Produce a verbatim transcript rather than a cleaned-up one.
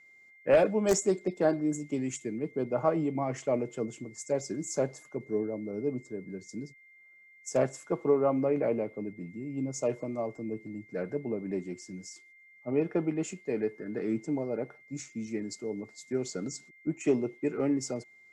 Eğer bu meslekte kendinizi geliştirmek ve daha iyi maaşlarla çalışmak isterseniz sertifika programları da bitirebilirsiniz. Sertifika programlarıyla alakalı bilgiyi yine sayfanın altındaki linklerde bulabileceksiniz. Amerika Birleşik Devletleri'nde eğitim alarak diş hijyenisti olmak istiyorsanız üç yıllık bir ön lisans